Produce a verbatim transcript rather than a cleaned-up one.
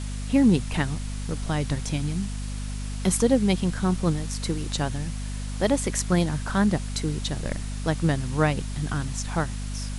"Hear me, Count," replied D'Artagnan. "Instead of making compliments to each other, let us explain our conduct to each other, like men of right and honest hearts.